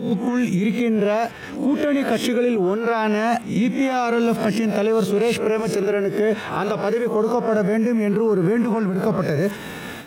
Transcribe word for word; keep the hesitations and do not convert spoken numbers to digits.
இருக்கின்ற கூட்டணி கட்சிகளில் ஒன்றான இபிஆர்எல்எஃப் கட்சியின் தலைவர் சுரேஷ் பிரேமச்சந்திரனுக்கு அந்த பதவி கொடுக்கப்பட வேண்டும் என்று ஒரு வேண்டுகோள் விடுக்கப்பட்டது.